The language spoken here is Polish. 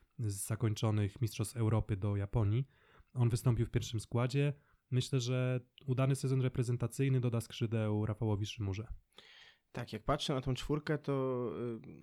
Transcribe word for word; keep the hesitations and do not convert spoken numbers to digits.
z zakończonych Mistrzostw Europy do Japonii. On wystąpił w pierwszym składzie. Myślę, że udany sezon reprezentacyjny doda skrzydeł Rafałowi Szymurze. Tak, jak patrzę na tą czwórkę, to